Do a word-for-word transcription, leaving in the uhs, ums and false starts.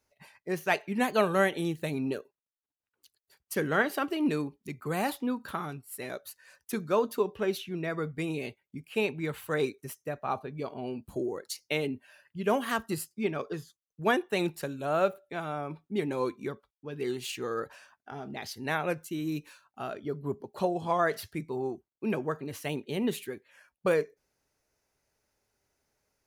it's like you're not going to learn anything new. To learn something new, to grasp new concepts, to go to a place you've never been, you can't be afraid to step off of your own porch. And you don't have to, you know, it's one thing to love, um, you know, your whether it's your um, nationality, uh, your group of cohorts, people, you know, work in the same industry. But